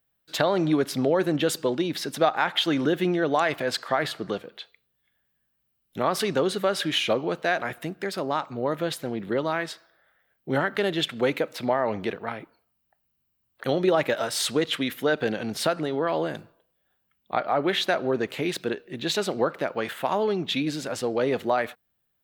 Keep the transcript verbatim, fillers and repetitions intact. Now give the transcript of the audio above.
telling you it's more than just beliefs. It's about actually living your life as Christ would live it. And honestly, those of us who struggle with that, and I think there's a lot more of us than we'd realize, we aren't going to just wake up tomorrow and get it right. It won't be like a, a switch we flip and, and suddenly we're all in. I, I wish that were the case, but it, it just doesn't work that way. Following Jesus as a way of life